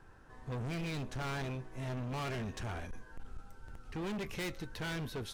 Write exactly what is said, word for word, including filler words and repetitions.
Bohemian time, and modern time. To indicate the times of